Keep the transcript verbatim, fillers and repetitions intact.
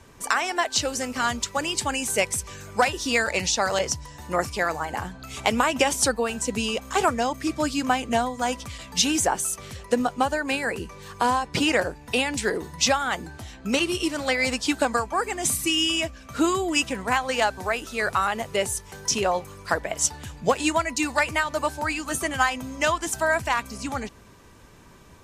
I am at ChosenCon twenty twenty-six right here in Charlotte, North Carolina. And my guests are going to be, I don't know, people you might know like Jesus, the M- Mother Mary, uh, Peter, Andrew, John, maybe even Larry the Cucumber. We're going to see who we can rally up right here on this teal carpet. What you want to do right now, though, before you listen, and I know this for a fact, is you want to